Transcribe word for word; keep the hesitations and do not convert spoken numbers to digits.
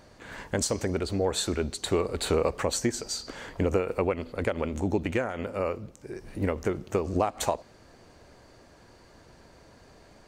and something that is more suited to a, to a prosthesis. You know, the, when, again, when Google began, uh, you know, the, the laptop